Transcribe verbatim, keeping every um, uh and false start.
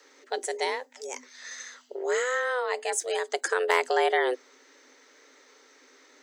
Put to death? Yeah. Wow, I guess we have to come back later and